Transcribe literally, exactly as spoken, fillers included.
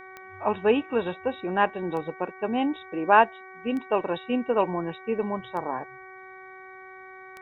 Els vehicles estacionats en els aparcaments privats dins del recinte del monestir de Montserrat.